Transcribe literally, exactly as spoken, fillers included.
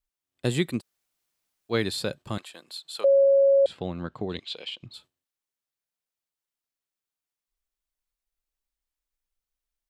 As you can see, way to set punch-ins, so it's full in recording sessions.